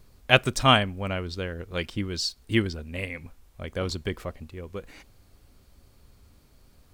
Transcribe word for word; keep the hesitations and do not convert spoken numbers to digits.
at the time when I was there, like he was he was a name. Like that was a big fucking deal. But